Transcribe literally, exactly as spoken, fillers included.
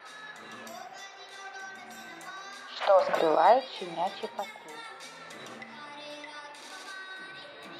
Что скрывает щенячий патруль?